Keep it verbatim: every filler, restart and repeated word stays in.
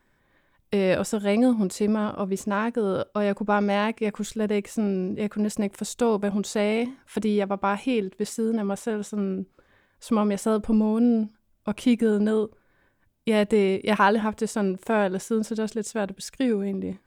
Øh, og så ringede hun til mig, og vi snakkede, og jeg kunne bare mærke, jeg kunne slet ikke sådan, jeg kunne næsten ikke forstå, hvad hun sagde, fordi jeg var bare helt ved siden af mig selv, sådan, som om jeg sad på månen og kiggede ned. Ja, det, jeg har aldrig haft det sådan før eller siden, så det er også lidt svært at beskrive egentlig.